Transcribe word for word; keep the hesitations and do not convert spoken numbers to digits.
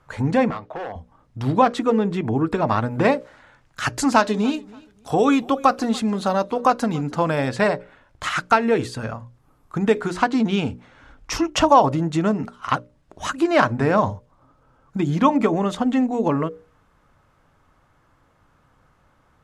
굉장히 많고 누가 찍었는지 모를 때가 많은데 같은 사진이 거의 똑같은 신문사나 똑같은 인터넷에 다 깔려 있어요. 근데 그 사진이 출처가 어딘지는 아, 확인이 안 돼요. 근데 이런 경우는 선진국 언론